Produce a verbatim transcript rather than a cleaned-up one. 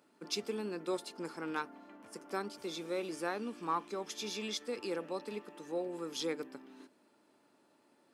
Значителен недостиг на храна. Сектантите живеели заедно в малки общи жилища и работели като волове в жегата.